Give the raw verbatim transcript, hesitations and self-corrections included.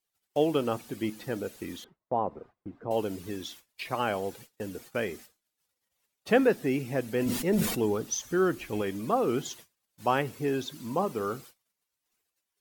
old enough to be Timothy's father. He called him his child in the faith. Timothy had been influenced spiritually most by his mother,